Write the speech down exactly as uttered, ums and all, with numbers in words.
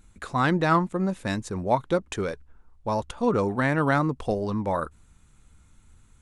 He climbed down from the fence and walked up to it, while Toto ran around the pole and barked.